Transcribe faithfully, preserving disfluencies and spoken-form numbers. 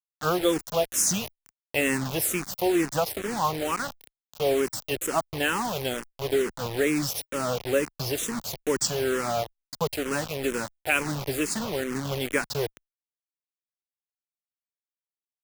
Ergo Flex seat, and this seat's fully adjustable on water. So it's it's up now in a, with a, a raised uh, leg position, supports your uh, supports your leg into the paddling position when when you got to